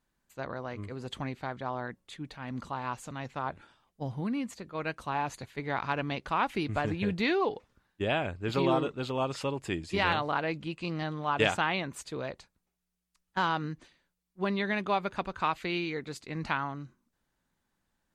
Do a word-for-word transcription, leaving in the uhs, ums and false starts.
that were like, mm. it was a twenty-five dollars two-time class. And I thought, well, who needs to go to class to figure out how to make coffee? But you do. Yeah, there's you, a lot of there's a lot of subtleties. You yeah, know? a lot of geeking and a lot yeah. of science to it. Um, when you're going to go have a cup of coffee, you're just in town.